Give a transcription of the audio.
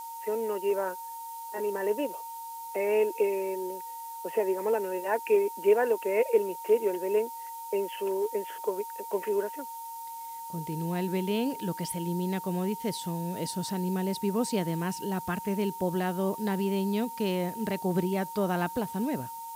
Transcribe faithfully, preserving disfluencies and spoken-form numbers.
no lleva animales vivos. El, el, o sea, digamos, la novedad que lleva lo que es el misterio, el Belén en su, en su configuración. Continúa el Belén, lo que se elimina, como dices, son esos animales vivos y además la parte del poblado navideño que recubría toda la Plaza Nueva.